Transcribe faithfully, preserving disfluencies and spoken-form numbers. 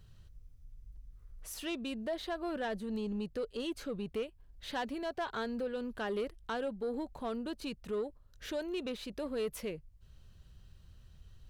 শ্রী বিদ্যাসাগর রাজু নির্মিত এই ছবিতে স্বাধীনতা আন্দোলনকালের আরও বহু খণ্ডচিত্রও সন্নিবেশিত হয়েছে।